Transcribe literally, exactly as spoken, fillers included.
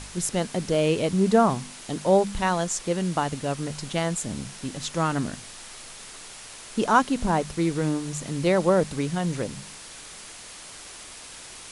We spent a day at Meudon, an old palace given by the government to Janssen, the astronomer. He occupied three rooms, and there were three hundred.